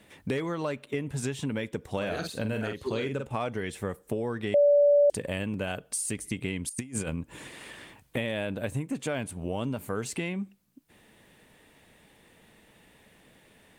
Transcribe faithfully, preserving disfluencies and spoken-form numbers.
They were like in position to make the playoffs, yes, and then absolutely. They played the Padres for a four game to end that sixty game season. And I think the Giants won the first game.